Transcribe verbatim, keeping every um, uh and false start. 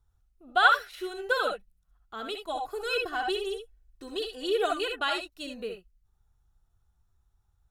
বাহ, সুন্দর! আমি কখনোই ভাবিনি তুমি এই রঙের বাইক কিনবে।